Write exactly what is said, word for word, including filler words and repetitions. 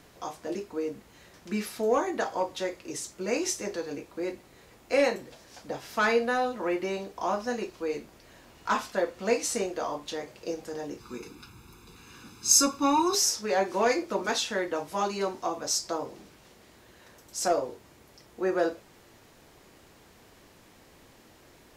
of the liquid before the object is placed into the liquid, and the final reading of the liquid after placing the object into the liquid. Suppose we are going to measure the volume of a stone. So we will